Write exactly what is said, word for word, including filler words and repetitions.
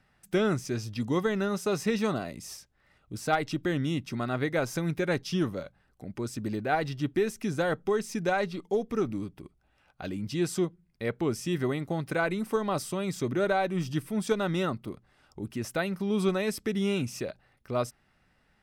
Instâncias de governanças regionais. O site permite uma navegação interativa, com possibilidade de pesquisar por cidade ou produto. Além disso, é possível encontrar informações sobre horários de funcionamento, o que está incluso na experiência, classe